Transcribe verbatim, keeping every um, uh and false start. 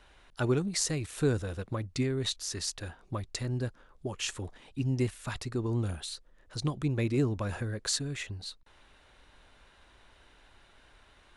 I will only say further that my dearest sister, my tender, watchful, indefatigable nurse, has not been made ill by her exertions.